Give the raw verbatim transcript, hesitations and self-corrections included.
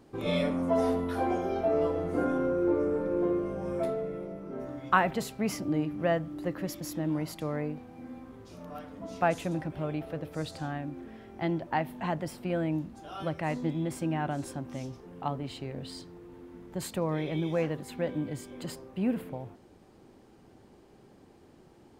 I've just recently read The Christmas Memory Story by Truman Capote for the first time, and I've had this feeling like I've been missing out on something all these years. The story and the way that it's written is just beautiful.